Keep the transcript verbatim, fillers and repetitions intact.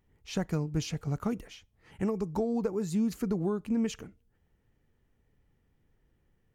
shekel b'shekel HaKodesh, and all the gold that was used for the work in the Mishkan.